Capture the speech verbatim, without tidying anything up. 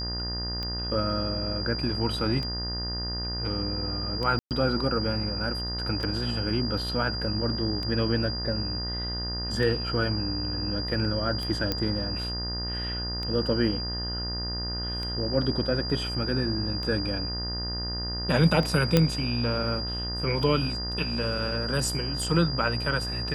فجات لي الفرصة دي. آه، الواحد برضه عايز يجرب يعني. انا عارف كان ترانزيشن غريب، بس الواحد كان برضه بينه وبينك كان زهق شوية من من المكان اللي هو قعد فيه سنتين يعني. وده طبيعي. وبرضه كنت عايز اكتشف مجال الانتاج يعني. يعني انت قعدت سنتين في ال- في موضوع ال- ال- الرسم السوليد، بعد كده سنتين